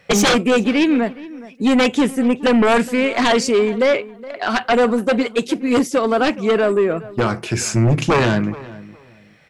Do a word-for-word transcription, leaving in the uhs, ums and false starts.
Şey diye gireyim mi? Yine kesinlikle Murphy her şeyiyle aramızda bir ekip üyesi olarak yer alıyor. Ya kesinlikle yani.